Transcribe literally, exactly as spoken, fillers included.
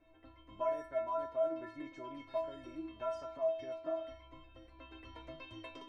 बड़े पैमाने पर बिजली चोरी पकड़ ली, दस अफराद गिरफ्तार।